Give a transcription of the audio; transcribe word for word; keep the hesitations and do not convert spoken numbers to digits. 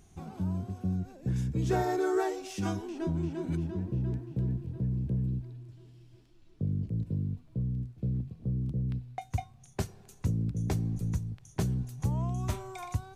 Generation.